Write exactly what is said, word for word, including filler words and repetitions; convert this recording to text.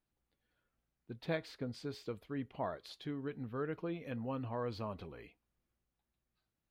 The text consists of three parts, two written vertically and one horizontally.